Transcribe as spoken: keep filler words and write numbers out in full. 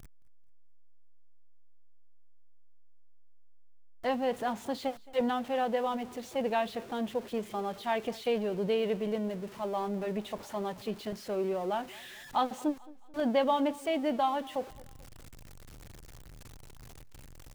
Evet, aslında şey, Şebnem Ferah devam ettirseydi gerçekten çok iyi sanatçı. Herkes şey diyordu, değeri bilinmedi falan, böyle birçok sanatçı için söylüyorlar. Aslında devam etseydi daha çok